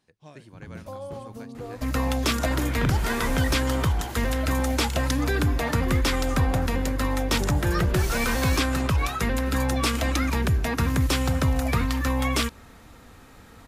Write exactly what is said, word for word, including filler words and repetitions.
はい、ぜひ我々の活動を紹介していただけ